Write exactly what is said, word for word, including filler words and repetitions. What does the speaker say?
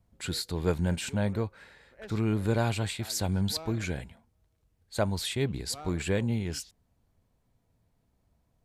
czysto wewnętrznego, który wyraża się w samym spojrzeniu. Samo z siebie spojrzenie jest